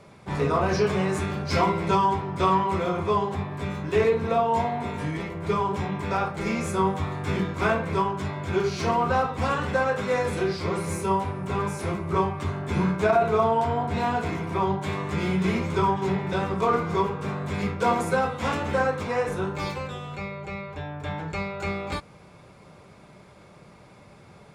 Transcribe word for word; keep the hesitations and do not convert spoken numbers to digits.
Et dans la jeunesse, j'entends dans le vent l'élan du temps partisan du printemps, le chant d'apprint d'Agnès, je sens dans ce plan tout le talent bien vivant, militant d'un volcan qui danse à printemps dièse.